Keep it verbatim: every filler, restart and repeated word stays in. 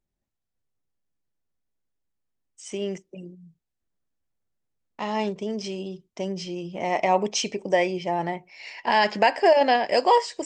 Sim, sim. Ah, entendi, entendi. É, é algo típico daí já, né? Ah, que bacana. Eu gosto de